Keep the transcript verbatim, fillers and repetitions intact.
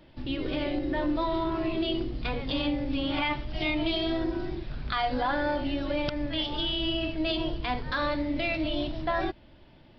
You in the morning and in the afternoon. I love you in the evening and underneath the